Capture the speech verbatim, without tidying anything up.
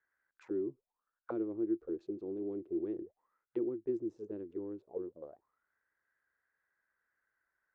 True, out of a hundred persons, only one can win. Yet what business is that of yours or of mine?